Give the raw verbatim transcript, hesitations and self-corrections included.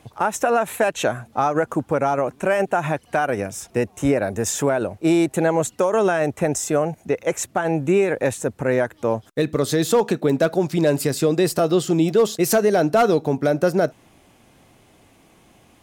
Hasta la fecha ha recuperado treinta hectáreas de tierra, de suelo, y tenemos toda la intención de expandir este proyecto. El proceso, que cuenta con financiación de Estados Unidos, es adelantado con plantas nativas